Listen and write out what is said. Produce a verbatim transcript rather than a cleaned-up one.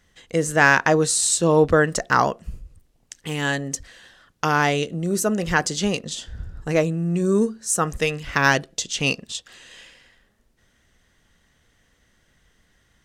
is that I was so burnt out and I knew something had to change. Like I knew something had to change.